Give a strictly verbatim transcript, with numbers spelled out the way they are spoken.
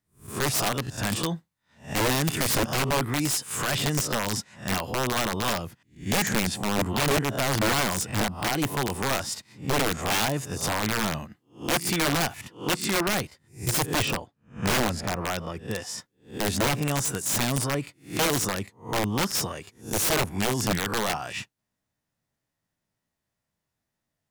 First saw the potential, and then through some elbow grease, fresh installs, and a whole lot of love, you transformed one hundred thousand miles and a body full of rust into a drive that's all your own. Look to your left. Look to your right. It's official. No one's got a ride like this. There's nothing else that sounds like, feels like, or looks like the set of wheels in your garage.